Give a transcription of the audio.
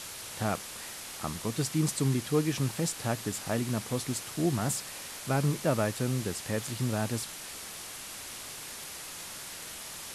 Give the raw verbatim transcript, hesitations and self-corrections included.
Am Gottesdienst zum liturgischen Festtag des heiligen Apostels Thomas waren Mitarbeitern des Päpstlichen Rates